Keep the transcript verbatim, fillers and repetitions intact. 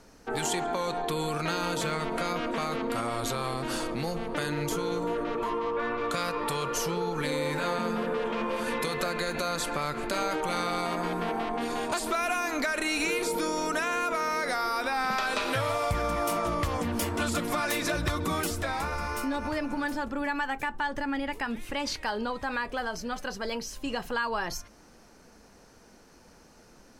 Più si può tornare cap a casa, mo penso che tot s'oblida, tot aquest espectacle, esperant que arribis d'una vegada. No, no sóc feliç al teu costat. No podem començar el programa de cap altra manera que amb Fresca, el nou temacle dels nostres vallencs Figaflaues.